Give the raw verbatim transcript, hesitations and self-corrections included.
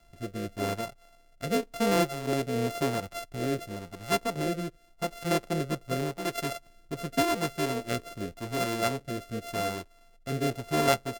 to be further. I don't think maybe you could have played here, but I thought maybe have played some of the vulnerabilities. But the thing I was doing actually to hear a young person say, and then to feel like this